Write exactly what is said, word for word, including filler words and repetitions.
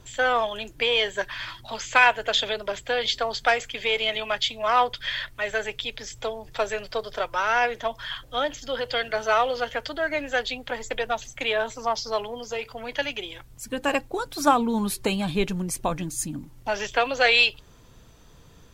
limpeza, roçada, está chovendo bastante, então os pais que verem ali o matinho alto, mas as equipes estão fazendo todo o trabalho, então antes do retorno das aulas vai estar tudo organizadinho para receber nossas crianças, nossos alunos aí com muita alegria. Secretária, quantos alunos tem a rede municipal de ensino? Nós estamos aí